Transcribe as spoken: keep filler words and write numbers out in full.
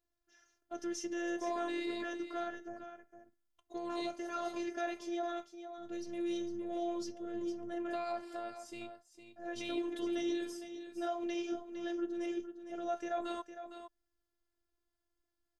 A torcida fica muito pé do cara, cara, cara. Com a lateral, aquele carequinha lá, dois mil e onze por ali, não lembro. Tá, tá, sim, sim. Acho que é o Ney. Não, Ney, não lembro do Ney. Era o lateral, não, lateral, não.